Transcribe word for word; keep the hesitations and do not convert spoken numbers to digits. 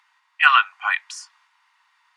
Uilleann pipes.